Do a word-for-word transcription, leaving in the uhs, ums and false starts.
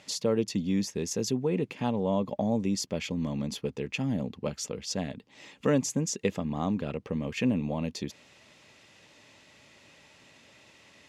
started to use this as a way to catalog all these special moments with their child, Wexler said. For instance, if a mom got a promotion and wanted to